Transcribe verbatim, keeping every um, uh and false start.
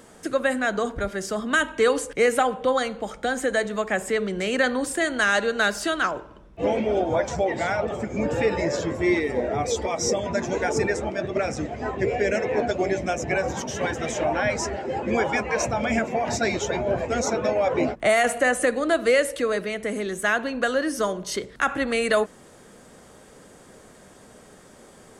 O governador professor Matheus exaltou a importância da advocacia mineira no cenário nacional. Como advogado, fico muito feliz de ver a situação da advocacia nesse momento do Brasil, recuperando o protagonismo nas grandes discussões nacionais, e um evento desse tamanho reforça isso, a importância da O A B. Esta é a segunda vez que o evento é realizado em Belo Horizonte. A primeira